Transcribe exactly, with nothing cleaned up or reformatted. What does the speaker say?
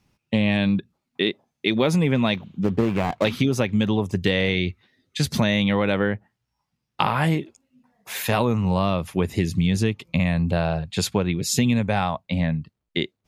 and it it wasn't even like the big guy. Like he was like middle of the day, just playing or whatever. I fell in love with his music and uh, just what he was singing about, and it